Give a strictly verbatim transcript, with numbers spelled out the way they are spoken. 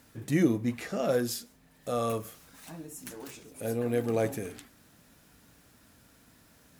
do because of I, listen to worship. I don't ever like to